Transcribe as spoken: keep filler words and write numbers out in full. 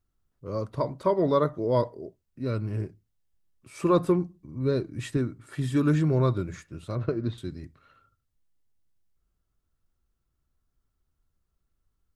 Ya tam tam olarak o, o- yani suratım ve işte fizyolojim ona dönüştü. Sana öyle söyleyeyim.